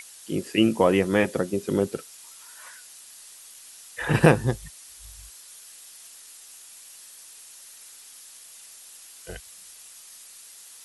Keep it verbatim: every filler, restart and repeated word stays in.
cinco a diez metros, a quince metros.